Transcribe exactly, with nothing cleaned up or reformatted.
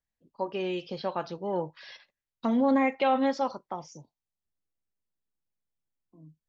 거기 계셔가지고 방문할 겸 해서 갔다 왔어. 응.